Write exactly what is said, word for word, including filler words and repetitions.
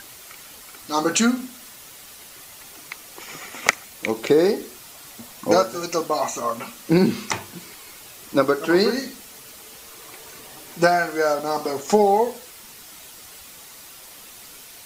Number two. Okay. That oh. little bastard. Mm. Number, number three. three. Then we have number four.